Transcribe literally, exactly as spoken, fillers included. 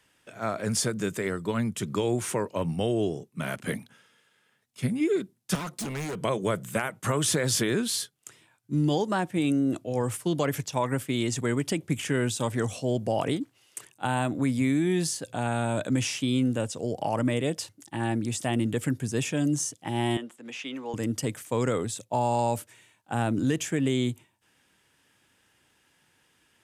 uh, and said that they are going to go for a mole mapping. Can you talk to me about what that process is? Mole mapping or full body photography is where we take pictures of your whole body. Um, we use uh, a machine that's all automated. Um, you stand in different positions and the machine will then take photos of um, literally